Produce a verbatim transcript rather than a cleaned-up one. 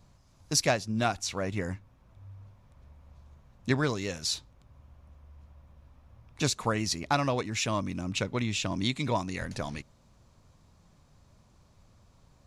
This guy's nuts right here. It really is. Just crazy. I don't know what you're showing me, Numchuck. What are you showing me? You can go on the air and tell me.